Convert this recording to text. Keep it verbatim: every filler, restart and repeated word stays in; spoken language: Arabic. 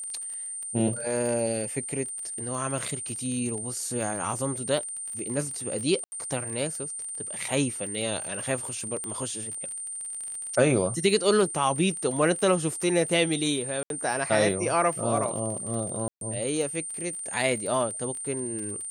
إمم. وفكرة إن هو عمل خير كتير، وبُص يعني عظمته ده ب الناس بتبقى دي أكتر ناس يا اسطى بتبقى خايفة إن هي أنا خايف أخش بر ما أخشش الجنة. أيوه. أنت تيجي تقول له أنت عبيط، أُمّال أنت لو شُفتني هتعمل إيه؟ فاهم أنت؟ أنا حياتي أيوه. قرف في آه، قرف. آه، آه، آه، آه. فهي فكرة عادي آه، أنت ممكن